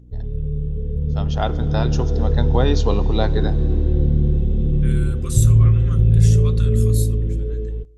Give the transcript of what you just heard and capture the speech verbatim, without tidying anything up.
فمش عارف انت هل شفت مكان كويس ولا كلها كده؟ آه، بص هو عموما الشواطئ الخاصة بالفنادق